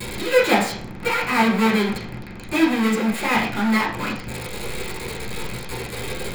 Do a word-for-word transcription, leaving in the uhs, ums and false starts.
You just... that I wouldn't. David was emphatic on that point.